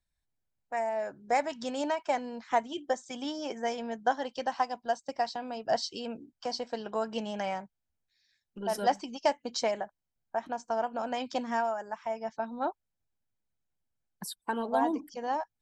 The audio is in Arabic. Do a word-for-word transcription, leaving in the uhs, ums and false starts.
فباب الجنينة كان حديد، بس ليه زي من الظهر كده حاجة بلاستيك عشان ما يبقاش ايه كاشف اللي جوه الجنينة يعني. بالظبط. فالبلاستيك دي كانت متشالة، فاحنا استغربنا قلنا يمكن هوا ولا حاجة، فاهمة. سبحان الله، وبعد ممكن. كده